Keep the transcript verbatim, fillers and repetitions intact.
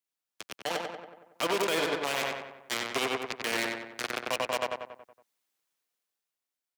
I would say that